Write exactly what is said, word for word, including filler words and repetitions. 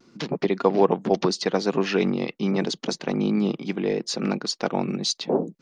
переговоров в области разоружения и нераспространения является многосторонность.